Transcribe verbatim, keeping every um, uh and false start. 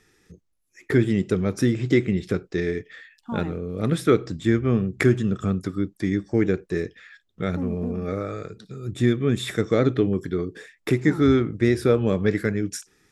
巨人にいた松井秀喜にしたって、あはい。の、あの人だって十分巨人の監督っていう行為だって、あうんうん。の、あ十分資格あると思うけど、結はい。局ベースはもうアメリカに移っ